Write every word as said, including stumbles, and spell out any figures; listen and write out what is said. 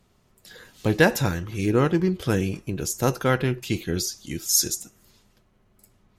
By that time he had already been playing in the Stuttgarter Kickers youth system.